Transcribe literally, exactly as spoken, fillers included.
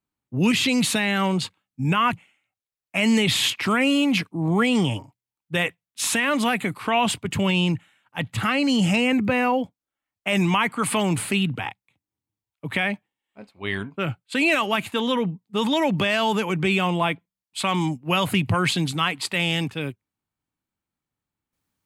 whooshing sounds, knock, and this strange ringing that sounds like a cross between a tiny handbell and microphone feedback. Okay? That's weird. So, so, you know, like the little the little bell that would be on like some wealthy person's nightstand to